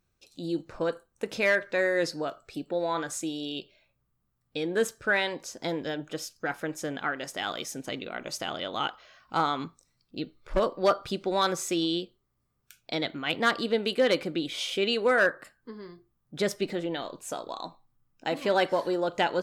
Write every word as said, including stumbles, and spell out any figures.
you put the characters, what people want to see in this print, and I'm just referencing Artist Alley since I do Artist Alley a lot. Um, you put what people want to see, and it might not even be good. It could be shitty work, mm-hmm. just because you know it'll sell well. I feel like what we looked at with